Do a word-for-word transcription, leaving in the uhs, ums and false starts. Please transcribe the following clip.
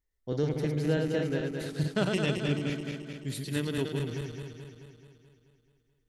Oda temizlerken de aynen, üstüne mi dokunmuş?